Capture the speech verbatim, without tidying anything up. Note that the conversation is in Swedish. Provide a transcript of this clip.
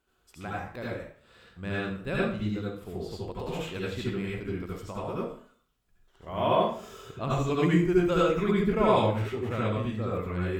läkare. Men den bilen får soppa torsk eller kilometer utanför staden. Ja. Alltså de inte, det går inte bra att stjäla bilar från här